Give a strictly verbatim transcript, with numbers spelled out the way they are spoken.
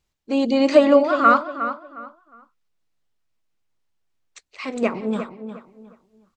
Đi đi, đi thi luôn á hả? Tham vọng nhờ.